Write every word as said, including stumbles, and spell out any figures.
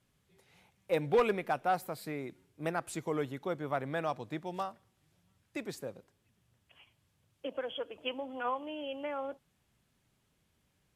Εμπόλεμη κατάσταση με ένα ψυχολογικό επιβαρημένο αποτύπωμα. Τι πιστεύετε? Η προσωπική μου γνώμη είναι ότι